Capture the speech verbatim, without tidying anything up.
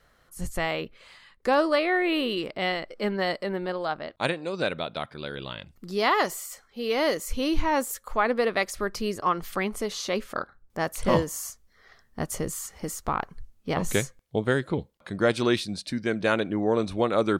to say, "Go Larry," uh, in the in the middle of it. I didn't know that about Doctor Larry Lyon. Yes, he is. He has quite a bit of expertise on Francis Schaeffer. That's his oh. that's his his spot. Yes. Okay. Well, very cool. Congratulations to them down at New Orleans. One other